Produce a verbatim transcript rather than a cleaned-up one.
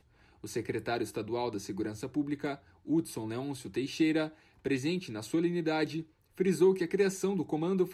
O secretário estadual da Segurança Pública, Hudson Leôncio Teixeira, presente na solenidade, frisou que a criação do Comando